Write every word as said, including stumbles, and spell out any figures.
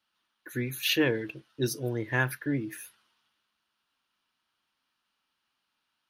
Grief shared is only half grief.